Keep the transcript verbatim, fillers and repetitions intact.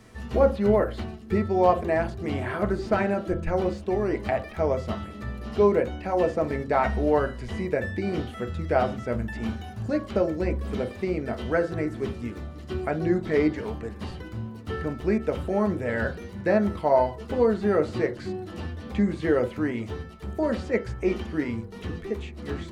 What's yours? People often ask me how to sign up to tell a story at Tell Us Something. Go to tell us something dot org to see the themes for two thousand seventeen. Click the link for the theme that resonates with you. A new page opens. Complete the form there, then call four oh six, two oh three, four six eight three to pitch your story.